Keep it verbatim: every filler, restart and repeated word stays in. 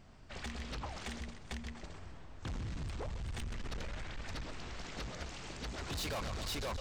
위치각 위치각